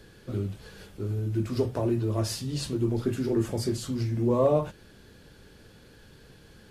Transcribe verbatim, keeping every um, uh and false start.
de, de, de toujours parler de racisme, de montrer toujours le français de souche du doigt.